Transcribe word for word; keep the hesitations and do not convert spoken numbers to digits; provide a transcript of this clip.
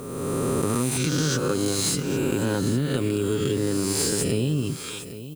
Ничего не в состоянии, в состоянии.